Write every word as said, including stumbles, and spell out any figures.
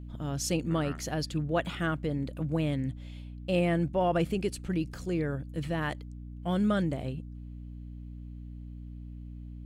uh, Saint Mike's as to what happened when. And, Bob, I think it's pretty clear that on Monday,